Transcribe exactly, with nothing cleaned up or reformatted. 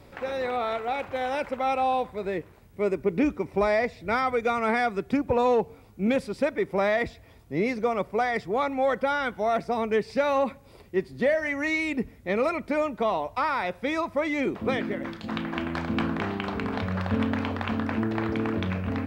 Tell you what, right there, that's about all for the for the Paducah flash. Now we're going to have the Tupelo, Mississippi flash, and he's going to flash one more time for us on this show. It's Jerry Reed and a little tune called I Feel For You. Play it, Jerry.